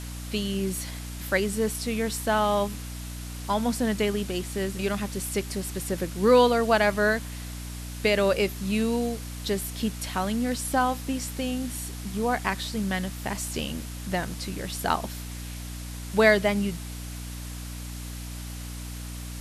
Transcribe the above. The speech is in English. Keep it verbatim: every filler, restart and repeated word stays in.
these phrases to yourself almost on a daily basis. You don't have to stick to a specific rule or whatever. Pero if you just keep telling yourself these things, you are actually manifesting them to yourself, where then you